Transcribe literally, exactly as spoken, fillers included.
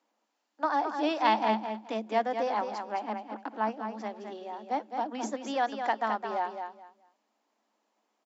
No, actually, I, I, I the, the other day I was like I'm applying almost every day. Yeah. But, but recently I want to cut down a bit. Yeah.